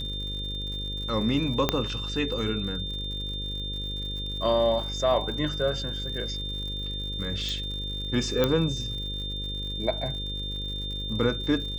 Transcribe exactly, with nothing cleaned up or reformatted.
او مين بطل شخصية ايرون مان؟ اه صعب، اديني اختيارات عشان مش فاكر اسمه. ماشي، كريس ايفنز، لا براد بيت،